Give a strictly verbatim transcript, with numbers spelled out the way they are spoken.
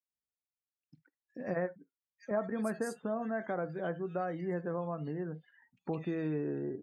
É, é abrir uma exceção, né, cara? Ajudar aí, reservar uma mesa, porque